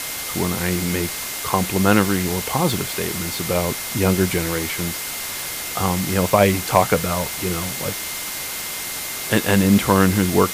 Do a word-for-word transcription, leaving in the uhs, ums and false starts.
when I make complimentary or positive statements about younger generations. Um, you know, if I talk about, you know, like an, an intern who's worked